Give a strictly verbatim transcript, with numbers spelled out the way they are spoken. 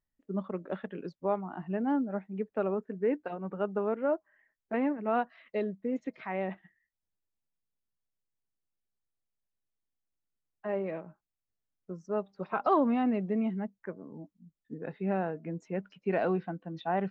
بنخرج آخر الأسبوع مع أهلنا، نروح نجيب طلبات البيت أو نتغدى بره. فاهم اللي هو البيسك حياة. أيوه بالظبط، وحقهم يعني الدنيا هناك بيبقى فيها جنسيات كتيرة قوي، فأنت مش عارف